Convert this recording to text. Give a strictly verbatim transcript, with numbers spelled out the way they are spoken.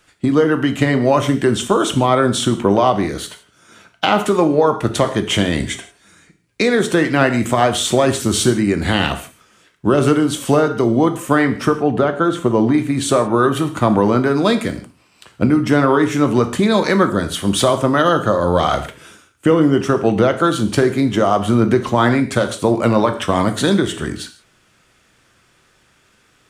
He later became Washington's first modern super lobbyist. After the war, Pawtucket changed. Interstate ninety-five sliced the city in half. Residents fled the wood-framed triple-deckers for the leafy suburbs of Cumberland and Lincoln. A new generation of Latino immigrants from South America arrived, filling the triple-deckers and taking jobs in the declining textile and electronics industries.